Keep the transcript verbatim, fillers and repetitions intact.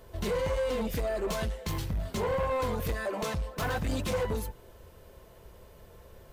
Yeah, inferno, mano. Oh, inferno, mano. Mano, pique, bus.